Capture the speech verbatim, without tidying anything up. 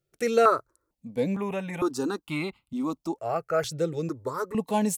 ಆಗ್ತಿಲ್ಲ. ಬೆಂಗ್ಳೂರಲ್ಲಿರೋ ಜನಕ್ಕೆ ಇವತ್ತು ಆಕಾಶ್ದಲ್ ಒಂದ್ ಬಾಗ್ಲು ಕಾಣಿಸ್ತು.